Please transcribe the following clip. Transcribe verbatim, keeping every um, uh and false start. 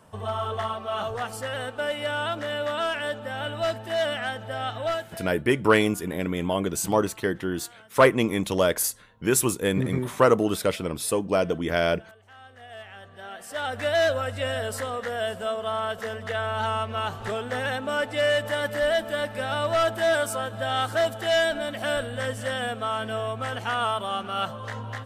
Tonight, big brains in anime and manga, the smartest characters, frightening intellects. This was an mm-hmm. incredible discussion that I'm so glad that we had.